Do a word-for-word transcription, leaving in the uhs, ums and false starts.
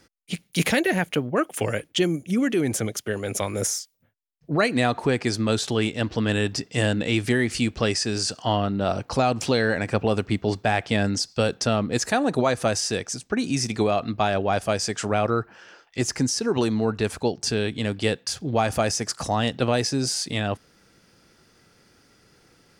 you, you kind of have to work for it. Jim, you were doing some experiments on this. Right now, Qwik is mostly implemented in a very few places on uh, Cloudflare and a couple other people's backends, but um, it's kind of like Wi-Fi six. It's pretty easy to go out and buy a Wi-Fi six router. It's considerably more difficult to, you know, get Wi-Fi six client devices, you know.